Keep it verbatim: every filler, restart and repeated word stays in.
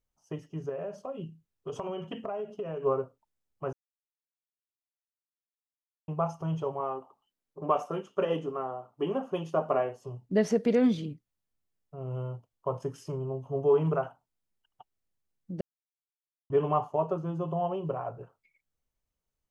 Se vocês quiserem, é só ir. Eu só não lembro que praia que é agora. Mas tem bastante, é uma... com bastante prédio na... bem na frente da praia, assim. Deve ser Pirangi. Hum, pode ser que sim, não, não vou lembrar. Vendo uma foto, às vezes eu dou uma lembrada.